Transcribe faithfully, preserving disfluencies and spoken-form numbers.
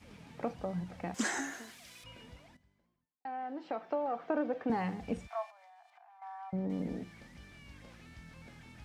Просто гидке. е, ну що, хто, хто ризикне і спробує? Е,